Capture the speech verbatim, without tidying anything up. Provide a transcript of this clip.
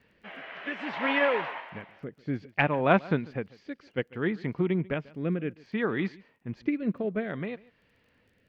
This is for you. Netflix's Adolescence had six victories, including Best Limited Series, and Stephen Colbert may have